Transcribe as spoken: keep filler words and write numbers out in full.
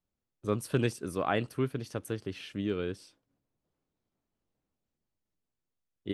Sonst finde ich, so ein Tool finde ich tatsächlich schwierig.